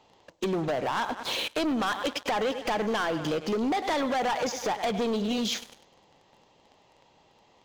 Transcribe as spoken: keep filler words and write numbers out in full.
il-wera, imma iktar iktar ngħidlek li meta l-wera issa qegħdin jix